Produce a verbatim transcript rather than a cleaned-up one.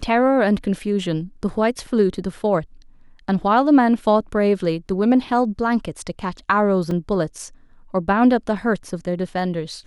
terror and confusion, the whites flew to the fort, and while the men fought bravely, the women held blankets to catch arrows and bullets, or bound up the hurts of their defenders.